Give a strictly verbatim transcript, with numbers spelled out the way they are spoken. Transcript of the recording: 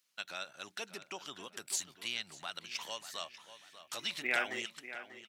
القد بتاخذ وقت سنتين وبعدها مش خالصة قضية التعويق يعني